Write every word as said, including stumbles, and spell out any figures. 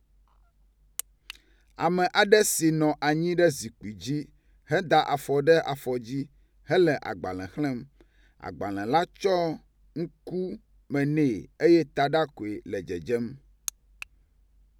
Ame aɖe si nɔ anyi ɖe zikpui dzi heda afɔ ɖe afɔ dzi hele agbalẽ xlẽm. Agbalẽ la tsɔ ŋkume nɛ eye taɖa koe le dzedzem.